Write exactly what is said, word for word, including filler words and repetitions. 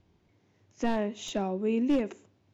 在小维列夫